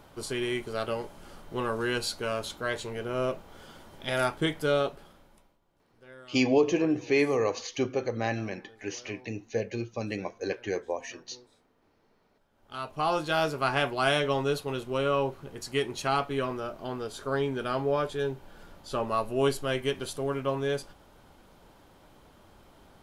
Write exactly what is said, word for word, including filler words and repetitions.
the C D because I don't want to risk uh, scratching it up. And I picked up their, uh, He voted in favor of Stupak amendment restricting federal funding of elective abortions. I apologize if I have lag on this one as well. It's getting choppy on the on the screen that I'm watching, so my voice may get distorted on this.